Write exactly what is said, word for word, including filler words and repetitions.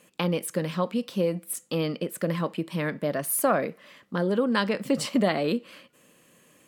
and it's going to help your kids and it's going to help you parent better. So my little nugget for today